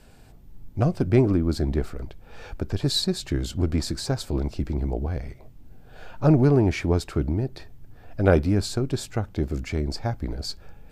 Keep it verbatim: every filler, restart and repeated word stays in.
Not that Bingley was indifferent, but that his sisters would be successful in keeping him away. Unwilling as she was to admit an idea so destructive of Jane's happiness,